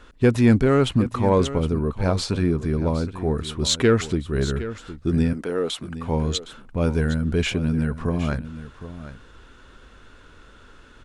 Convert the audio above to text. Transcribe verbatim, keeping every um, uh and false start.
Yet the embarrassment caused by the rapacity of the Allied course was scarcely greater than the embarrassment caused by their ambition and their pride.